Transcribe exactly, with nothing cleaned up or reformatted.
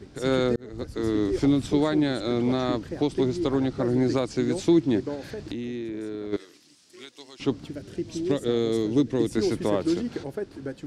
Фінансування на послуги сторонніх організацій відсутні, і для того, щоб виправити ситуацію.